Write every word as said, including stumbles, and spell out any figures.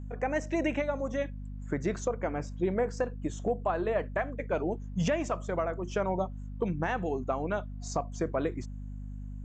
Chemistry दिखेगा मुझे। Physics और केमिस्ट्री में सिर्फ किसको पहले अटेम्प्ट करूं, यही सबसे बड़ा क्वेश्चन होगा। तो मैं बोलता हूं ना, सबसे पहले इस